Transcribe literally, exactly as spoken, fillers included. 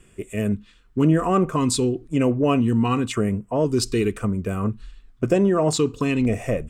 And when you're on console, you know, one, you're monitoring all of this data coming down, but then you're also planning ahead.